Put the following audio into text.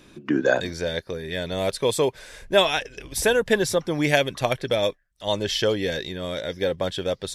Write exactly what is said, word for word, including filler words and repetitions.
do that. Exactly. Yeah, no, that's cool. So now I, center pin is something we haven't talked about on this show yet. You know, I've got a bunch of episodes